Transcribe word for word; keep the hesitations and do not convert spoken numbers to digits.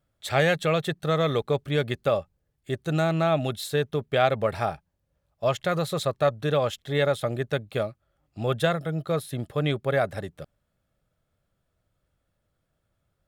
ଛାୟା ଚଳଚ୍ଚିତ୍ରର ଲୋକପ୍ରିୟ ଗୀତ 'ଇତ୍ନା ନା ମୁଝ୍‌ସେ ତୁ ପ୍ୟାର୍ ବଢ଼ା' ଅଷ୍ଟାଦଶ ଶତାବ୍ଦୀର ଅଷ୍ଟ୍ରିଆର ସଙ୍ଗୀତଜ୍ଞ ମୋଜାର୍ଟଙ୍କ ସିମ୍ଫୋନି ଉପରେ ଆଧାରିତ ।